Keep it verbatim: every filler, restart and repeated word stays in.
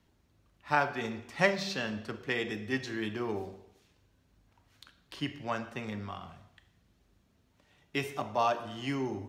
have the intention to play the didgeridoo, keep one thing in mind. It's about you